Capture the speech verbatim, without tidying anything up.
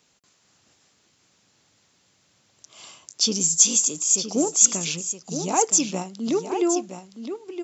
через десять секунд скажи я тебя люблю